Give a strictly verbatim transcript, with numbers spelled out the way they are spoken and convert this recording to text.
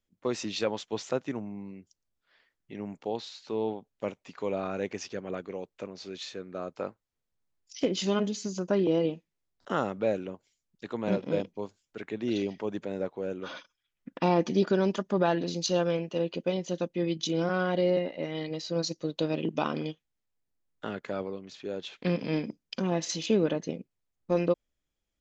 Poi sì, ci siamo spostati in un, in un posto particolare che si chiama La Grotta, non so se ci sei andata. Sì, ci sono giusto stata ieri. Ah, bello. E com'era il Mm-mm. tempo? Perché lì un po' dipende da quello. Eh, ti dico, non troppo bello, sinceramente, perché poi è iniziato a piovigginare e nessuno si è potuto avere il bagno. Ah, cavolo, mi spiace. Mm-mm. Eh sì, figurati.